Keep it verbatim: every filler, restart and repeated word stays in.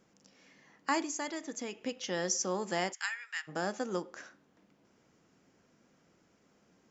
I decided to take pictures so that I remember the look.